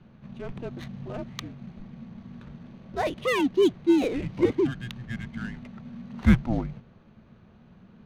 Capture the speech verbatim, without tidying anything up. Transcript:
jumped up and slapped you. Like, hey, take this! Oh, you didn't get a drink. Good boy.